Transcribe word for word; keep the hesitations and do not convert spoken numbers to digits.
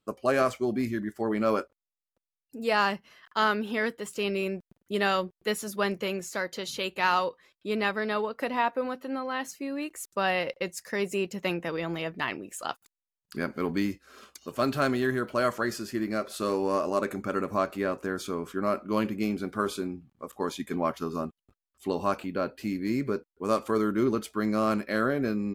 the playoffs will be here before we know it. Yeah. Um, here at the standing, you know, this is when things start to shake out. You never know what could happen within the last few weeks, but it's crazy to think that we only have nine weeks left. Yeah, it'll be the fun time of year here. Playoff races heating up, so uh, a lot of competitive hockey out there. So if you're not going to games in person, of course, you can watch those on flow hockey dot t v. But without further ado, let's bring on Aaron and